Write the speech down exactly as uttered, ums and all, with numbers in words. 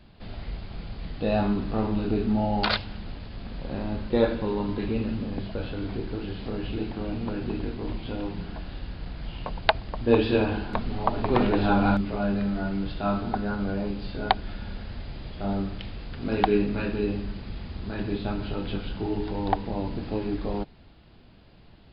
They are probably a bit more uh, careful on beginning, especially because it's very slicker and very difficult. So there's a well, good to have riding and start at a younger age. Uh, so maybe, maybe, maybe some sorts of school for, for before you go.